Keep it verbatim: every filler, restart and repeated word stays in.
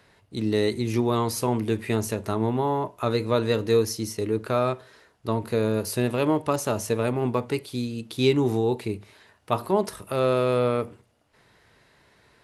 Ils, euh, ils jouaient ensemble depuis un certain moment. Avec Valverde aussi, c'est le cas. Donc, euh, ce n'est vraiment pas ça. C'est vraiment Mbappé qui, qui est nouveau, ok. Par contre, euh,